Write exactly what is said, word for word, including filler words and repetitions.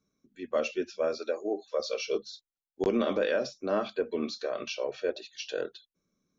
wie beispielsweise der Hochwasserschutz, wurden aber erst nach der Bundesgartenschau fertiggestellt.